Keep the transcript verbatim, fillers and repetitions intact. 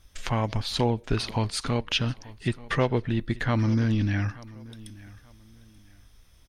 father sold this old sculpture, he'd probably become a millionaire.